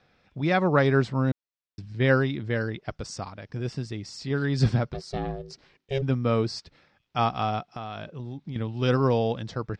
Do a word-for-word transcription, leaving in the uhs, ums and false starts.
We have a writer's room. Very, very episodic. This is a series of episodes in the most, uh, uh, uh, you know, literal interpret